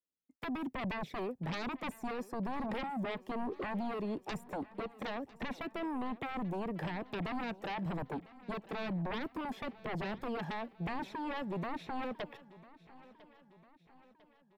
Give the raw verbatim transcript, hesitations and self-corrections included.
कबीर्प्रदेशे भारतस्य सुदीर्घं walking aviary अस्ति, यत्र त्रिशतं मीटर् दीर्घा पदयात्रा भवति, यत्र द्वात्रिंशत् प्रजातयः देशीय विदेशीय पक्ष